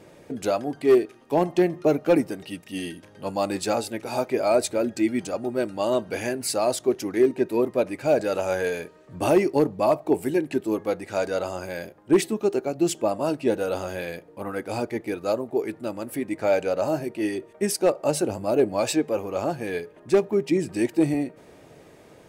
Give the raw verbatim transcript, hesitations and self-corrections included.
ड्रामों के कंटेंट पर कड़ी तनकीद की। नौमान एजाज ने कहा कि आजकल टीवी ड्रामों में माँ बहन सास को चुड़ैल के तौर पर दिखाया जा रहा है, भाई और बाप को विलन के तौर पर दिखाया जा रहा है, रिश्तों का तकद्दुस पामाल किया जा रहा है। उन्होंने कहा कि किरदारों को इतना मनफी दिखाया जा रहा है कि इसका असर हमारे मुआशरे पर हो रहा है। जब कोई चीज देखते हैं